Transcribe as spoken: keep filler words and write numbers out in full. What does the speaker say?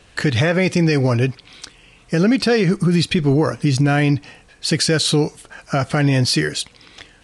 could have anything they wanted. And let me tell you who, who these people were, these nine successful uh, financiers.